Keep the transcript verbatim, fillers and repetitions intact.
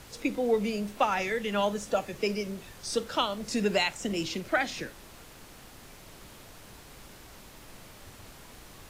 People were being fired and all this stuff if they didn't succumb to the vaccination pressure.